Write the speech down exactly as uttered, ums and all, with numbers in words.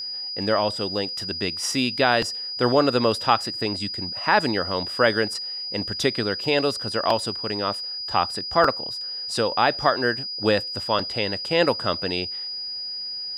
and they're also linked to the Big C. Guys, they're one of the most toxic things you can have in your home, fragrance, in particular candles, because they're also putting off toxic particles. So I partnered with the Fontana Candle Company